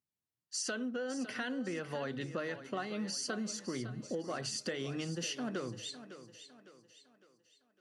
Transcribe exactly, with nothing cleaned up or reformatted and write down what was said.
Sunburn can be avoided by applying sunscreen or by staying in the shadows.